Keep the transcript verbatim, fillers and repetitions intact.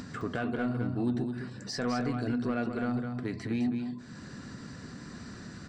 छोटा ग्रह बुध, सर्वाधिक घनत्व वाला ग्रह पृथ्वी,